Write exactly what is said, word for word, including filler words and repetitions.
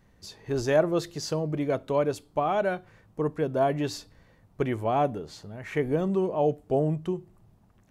Reservas que são obrigatórias para propriedades privadas, né, chegando ao ponto